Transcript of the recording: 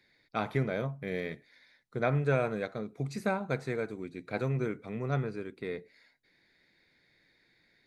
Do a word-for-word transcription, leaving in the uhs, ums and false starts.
아, 기억나요? 예. 그 남자는 약간 복지사 같이 해가지고 이제 가정들 방문하면서 이렇게